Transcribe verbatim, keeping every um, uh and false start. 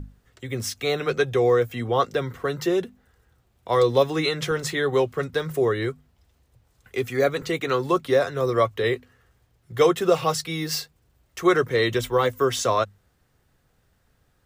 You can scan them at the door. If you want them printed, our lovely interns here will print them for you. If you haven't taken a look yet, another update, go to the Huskies Twitter page. That's where I first saw it.